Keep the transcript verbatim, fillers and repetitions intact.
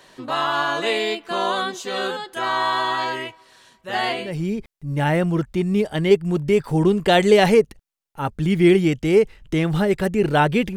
ही न्यायमूर्तींनी अनेक मुद्दे खोडून काढले आहेत. आपली वेळ येते तेव्हा एखादी रागीट